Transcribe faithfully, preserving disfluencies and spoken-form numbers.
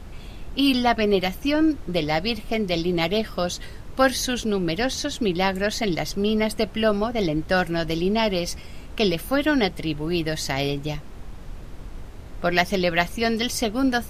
y la veneración de la Virgen de Linarejos por sus numerosos milagros en las minas de plomo del entorno de Linares que le fueron atribuidos a ella. Por la celebración del segundo